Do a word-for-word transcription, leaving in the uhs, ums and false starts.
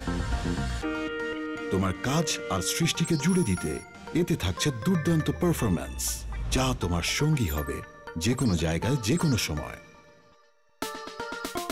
তোমার কাজ আর সৃষ্টিকে জুড়ে দিতে এতে থাকছে দুর্দান্ত পারফরম্যান্স, যা তোমার সঙ্গী হবে যে কোনো জায়গায় যে কোনো সময়।